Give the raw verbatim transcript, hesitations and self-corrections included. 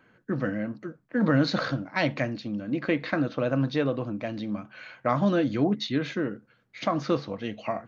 日本人不是日本人是很爱干净的，你可以看得出来他们街道都很干净嘛。然后呢，尤其是上厕所这一块儿，